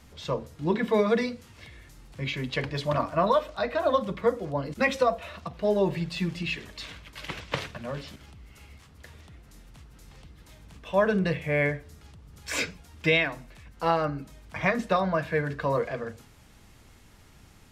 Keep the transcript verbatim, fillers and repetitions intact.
So looking for a hoodie, make sure you check this one out. And I love, I kind of love the purple one. Next up, Apollo V two t-shirt. Another t. Pardon the hair. Damn. Um, hands down my favorite color ever.